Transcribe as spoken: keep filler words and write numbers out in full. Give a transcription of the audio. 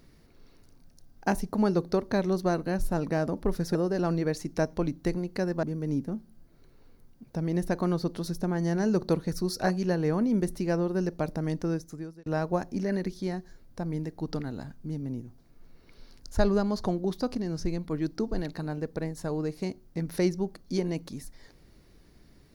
así como el doctor Carlos Vargas Salgado, profesor de la Universidad Politécnica de Valladolid. Bienvenido. También está con nosotros esta mañana el doctor Jesús Águila León, investigador del Departamento de Estudios del Agua y la Energía, también de Cutonalá. Bienvenido. Saludamos con gusto a quienes nos siguen por YouTube, en el canal de Prensa U D G, en Facebook y en X.